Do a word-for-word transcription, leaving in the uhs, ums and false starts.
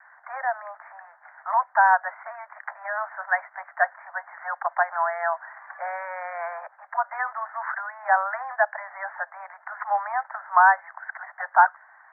inteiramente lotada, cheia de crianças na expectativa de ver o Papai Noel, é, e podendo usufruir, além da presença dele, dos momentos mágicos que o espetáculo